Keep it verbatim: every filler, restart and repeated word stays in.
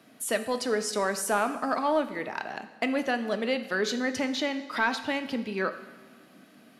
Simple to restore some or all of your data. And with unlimited version retention, CrashPlan can be your